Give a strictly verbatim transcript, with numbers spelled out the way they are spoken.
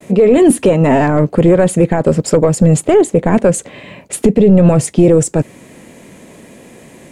Gelinskienė, kuri yra sveikatos apsaugos ministerijos sveikatos stiprinimo skyriaus pat